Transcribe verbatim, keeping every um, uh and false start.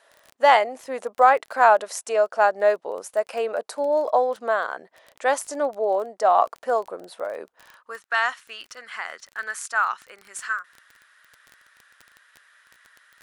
Then, through the bright crowd of steel-clad nobles, there came a tall old man, dressed in a worn, dark pilgrim's robe, with bare feet and head, and a staff in his hand.